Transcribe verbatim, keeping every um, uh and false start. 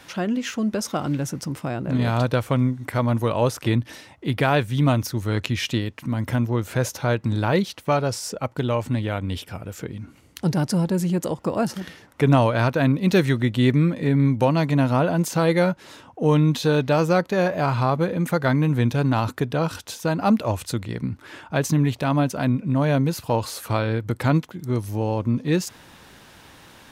Wahrscheinlich schon bessere Anlässe zum Feiern erlebt. Ja, davon kann man wohl ausgehen. Egal wie man zu Wölki steht, man kann wohl festhalten, leicht war das abgelaufene Jahr nicht gerade für ihn. Und dazu hat er sich jetzt auch geäußert. Genau, er hat ein Interview gegeben im Bonner Generalanzeiger und äh, da sagt er, er habe im vergangenen Winter nachgedacht, sein Amt aufzugeben. Als nämlich damals ein neuer Missbrauchsfall bekannt geworden ist,